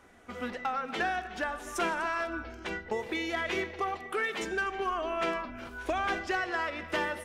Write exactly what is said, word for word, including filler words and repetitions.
On the just sun, oh be a hypocrite no more. For Jah light us